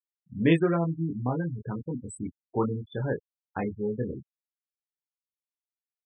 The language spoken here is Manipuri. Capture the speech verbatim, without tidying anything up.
ꯃꯤꯖꯣꯔꯥꯝꯒꯤ ꯃꯥꯂꯪ ꯍꯤꯊꯥꯡꯐꯝ ꯑꯁꯤ ꯀꯣꯅꯨꯡ ꯁꯍꯔ ꯑꯥꯏꯍꯣꯜꯗ ꯂꯩ꯫